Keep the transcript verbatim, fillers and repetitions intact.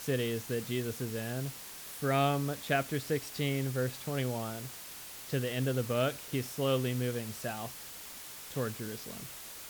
cities that Jesus is in, from chapter sixteen, verse twenty-one, to the end of the book, he's slowly moving south toward Jerusalem.